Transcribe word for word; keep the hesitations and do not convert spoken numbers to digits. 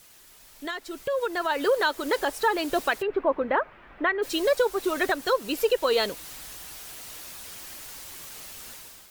నా చుట్టూ ఉన్నవాళ్లు నాకున్న కష్టాలేంటో పట్టించుకోకుండా నన్ను చిన్న చూపు చూడటంతో విసిగిపోయాను.